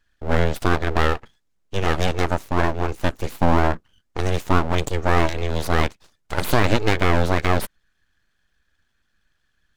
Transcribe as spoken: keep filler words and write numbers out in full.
where he's talking about, you know, he never fought at one fifty-four, and then he fought Winky Wright, and he was like, I started hitting that guy, I was like, I was